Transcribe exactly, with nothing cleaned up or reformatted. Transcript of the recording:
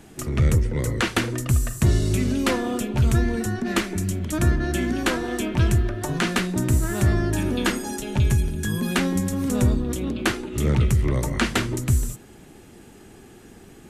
let it flow. You wanna come with me? You wanna go in the flow? Go in the flow. Let it flow.